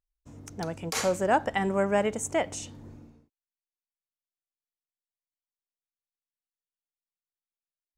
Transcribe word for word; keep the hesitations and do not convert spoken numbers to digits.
Then we can close it up and we're ready to stitch.